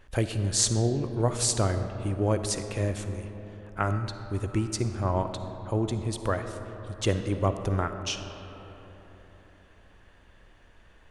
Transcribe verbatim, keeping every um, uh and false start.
Taking a small, rough stone, he wiped it carefully, and, with a beating heart, holding his breath, he gently rubbed the match.